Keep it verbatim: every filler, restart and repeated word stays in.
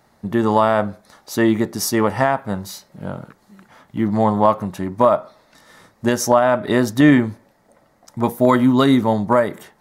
and do the lab so you get to see what happens, uh, you're more than welcome to. But this lab is due before you leave on break.